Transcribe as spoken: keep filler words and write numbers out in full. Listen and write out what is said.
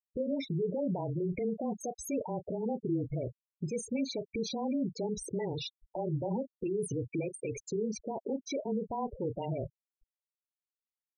पुरुष युगल बैडमिंटन का सबसे आक्रामक रूप है, जिसमें शक्तिशाली जंप स्मैश और बहुत तेज रिफ्लेक्स एक्सचेंज का उच्च अनुपात होता है।